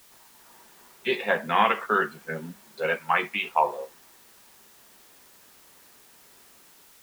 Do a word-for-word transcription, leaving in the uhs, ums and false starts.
It had not occurred to him that it might be hollow.